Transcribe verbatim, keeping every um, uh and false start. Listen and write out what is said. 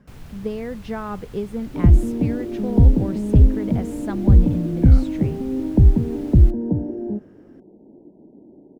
Their job isn't as spiritual or sacred as someone in ministry.